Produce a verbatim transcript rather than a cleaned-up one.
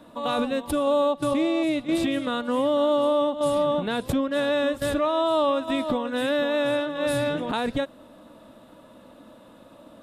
قبل تو هیچی منو نتونست راضی کنه. هر